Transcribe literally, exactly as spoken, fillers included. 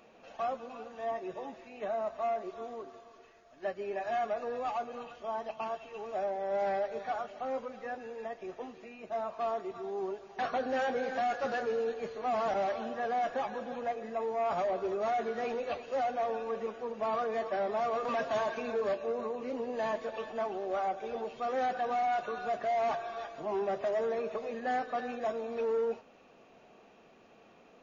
أصحاب النار هم فيها خالدون. الذين آمنوا وعملوا الصالحات أولئك أصحاب الجنة هم فيها خالدون. أخذنا ميثاق بني إسرائيل لا تعبدون إلا الله وبالوالدين إحسانا وذي القربى واليتامى والمساكين وقولوا للناس حسنا وأقيموا الصلاة وآتوا الزكاة ثم توليتم إلا قليلا منكم